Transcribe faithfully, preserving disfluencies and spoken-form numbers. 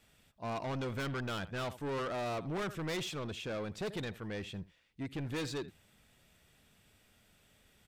uh, on November ninth. Now, for uh, more information on the show and ticket information, you can visit